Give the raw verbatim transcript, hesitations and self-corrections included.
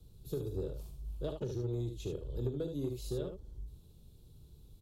Tebda aqjun yečča lmal yeksa.